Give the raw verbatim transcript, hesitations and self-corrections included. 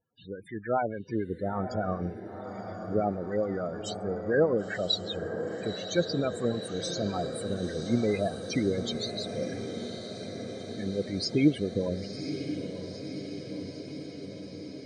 So if you're driving through the downtown around the rail yards, the railroad trusses are there's just enough room for a semi to fit under. You may have two inches to spare. And what these thieves were doing